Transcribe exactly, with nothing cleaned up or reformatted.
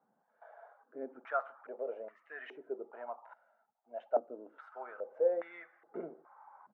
където част от привържениците решиха да приемат нещата в свои ръце и